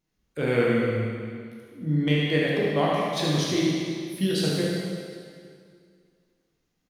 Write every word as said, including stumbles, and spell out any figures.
Øhm, men den er god nok til måske firs halvfems